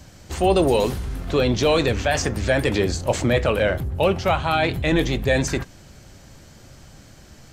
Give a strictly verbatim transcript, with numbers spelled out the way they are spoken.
for the world to enjoy the vast advantages of metal air. Ultra-high energy density